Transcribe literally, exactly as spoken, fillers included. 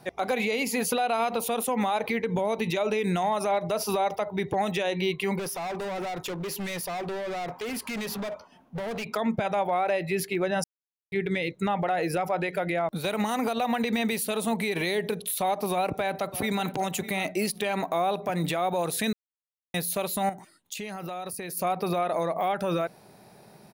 अगर यही सिलसिला रहा तो सरसों मार्केट बहुत ही जल्द ही नौ हज़ार दस हज़ार तक भी पहुंच जाएगी, क्योंकि साल दो हज़ार चौबीस में साल दो हज़ार तेईस की निस्बत बहुत ही कम पैदावार है, जिसकी वजह से में इतना बड़ा इजाफा देखा गया। जरमान गल्ला मंडी में भी सरसों की रेट सात हज़ार रुपए तक फी मन पहुंच चुके हैं। इस टाइम आल पंजाब और सिंध में सरसों छः हज़ार से सात हज़ार और आठ हज़ार